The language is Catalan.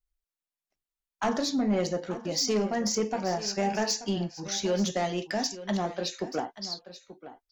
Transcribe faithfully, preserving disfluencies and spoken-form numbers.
Altres maneres d'apropiació van ser per les guerres i incursions bèl·liques en altres poblats.